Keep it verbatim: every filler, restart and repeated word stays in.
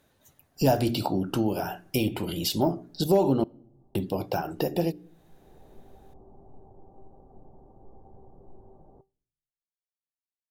La viticoltura e il turismo svolgono un ruolo importante per il